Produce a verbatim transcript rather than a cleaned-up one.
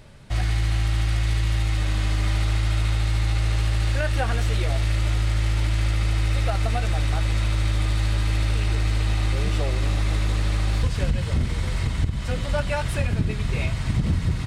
クラッチを離していいよ。ちょっと温まるまで待って。少しやめた。ちょっとだけアクセル踏んでみて。